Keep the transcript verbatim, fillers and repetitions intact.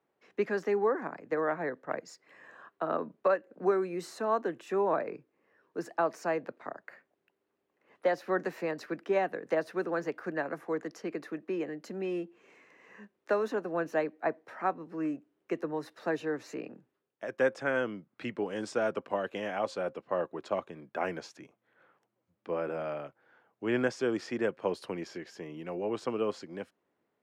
because they were high. They were a higher price. Uh, but where you saw the joy was outside the park. That's where the fans would gather. That's where the ones that could not afford the tickets would be. And to me, those are the ones I, I probably get the most pleasure of seeing. At that time, people inside the park and outside the park were talking dynasty. But uh, we didn't necessarily see that post twenty sixteen. You know, what were some of those significant